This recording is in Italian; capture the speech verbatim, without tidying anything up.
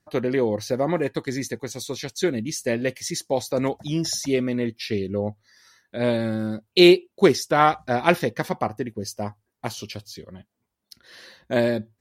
delle orse avevamo detto che esiste questa associazione di stelle che si spostano insieme nel cielo, eh, e questa eh, Alphecca fa parte di questa associazione. Eh,